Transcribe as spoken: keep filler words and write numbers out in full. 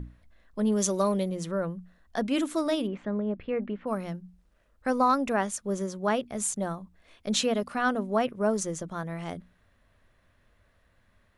When he was alone in his room, a beautiful lady suddenly appeared before him. Her long dress was as white as snow, and she had a crown of white roses upon her head.